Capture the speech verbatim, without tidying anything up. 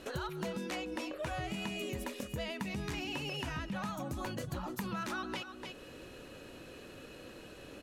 Lovely make me crazy, baby me. I don't open the door to my heart, make